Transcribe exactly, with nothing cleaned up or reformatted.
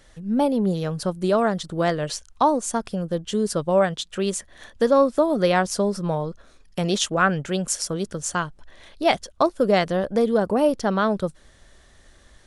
Many millions of the orange dwellers, all sucking the juice of orange trees, that although they are so small, and each one drinks so little sap, yet altogether they do a great amount of